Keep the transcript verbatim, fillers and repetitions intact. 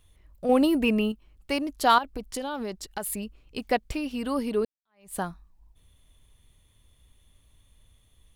ਉਹਨੀਂ ਦਿਨੀਂ ਤਿੰਨ-ਚਾਰ ਪਿਕਚਰਾਂ ਵਿਚ ਅਸੀਂ ਇਕੱਠੇ ਹੀਰੋ-ਹੀਰੋਇਨ ਆਏ ਸਾਂ.